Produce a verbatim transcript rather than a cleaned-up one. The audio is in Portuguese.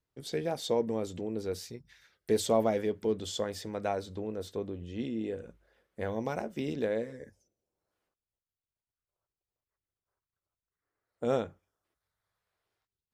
E você já sobe umas dunas assim. O pessoal vai ver o pôr do sol em cima das dunas todo dia. É uma maravilha, é. Ah,